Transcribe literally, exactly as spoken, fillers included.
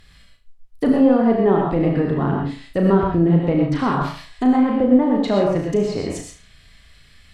The meal had not been a good one. The mutton had been tough, and there had been no choice of dishes.